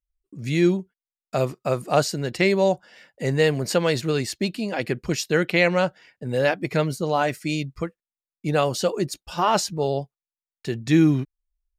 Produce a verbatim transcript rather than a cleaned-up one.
view of, of us in the table. And then when somebody's really speaking, I could push their camera and then that becomes the live feed. Put, you know, so it's possible to do